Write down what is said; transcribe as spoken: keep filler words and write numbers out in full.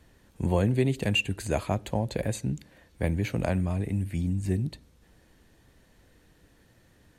Wollen wir nicht ein Stück Sachertorte essen, wenn wir schon einmal in Wien sind?